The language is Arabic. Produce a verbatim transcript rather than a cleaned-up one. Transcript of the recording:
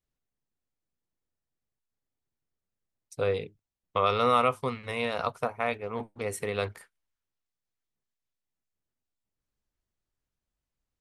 طيب، هو اللي انا اعرفه ان هي اكتر حاجة جنوب هي سريلانكا.